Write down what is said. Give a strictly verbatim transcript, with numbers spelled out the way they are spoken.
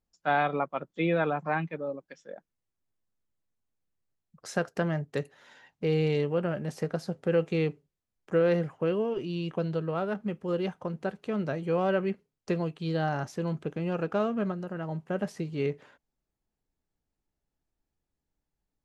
estar la partida, el arranque, todo lo que sea. Exactamente. Eh, bueno, en ese caso espero que pruebes el juego y cuando lo hagas me podrías contar qué onda. Yo ahora mismo tengo que ir a hacer un pequeño recado, me mandaron a comprar, así que